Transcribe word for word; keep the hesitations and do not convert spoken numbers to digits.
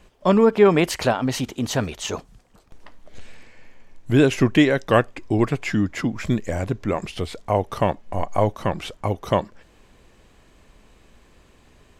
Og nu er Geomets klar med sit intermezzo. Ved at studere godt otteogtyve tusind ærteblomsters afkom og afkoms afkom,